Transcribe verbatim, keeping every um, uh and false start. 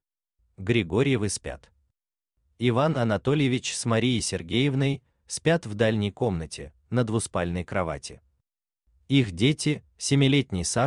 Григорьевы спят. Иван Анатольевич с Марией Сергеевной спят в дальней комнате, на двуспальной кровати. Их дети, семилетний Саша